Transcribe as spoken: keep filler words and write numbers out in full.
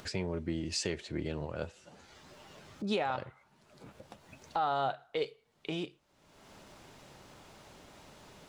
vaccine would be safe to begin with. Yeah. Like, uh, it, it,